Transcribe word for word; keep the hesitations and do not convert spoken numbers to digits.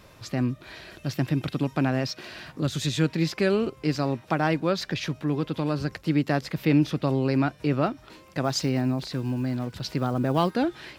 L'estem, l'estem fent per tot el Penedès. L'associació Triskel és el paraigües que xupluga totes les activitats que fem sota el lema EVA, que va ser en el seu moment el festival en veu alta,